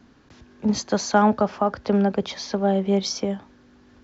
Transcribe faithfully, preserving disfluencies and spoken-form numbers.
инстасамка факты многочасовая версия